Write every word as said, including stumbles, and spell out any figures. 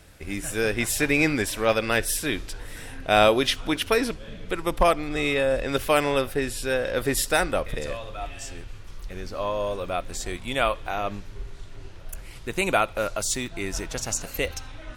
He's uh, he's sitting in this rather nice suit, uh, which which plays a bit of a part in the uh, in the final of his uh, of his stand-up here. It's all about the suit. It is all about the suit. You know, um, the thing about a, a suit is it just has to fit.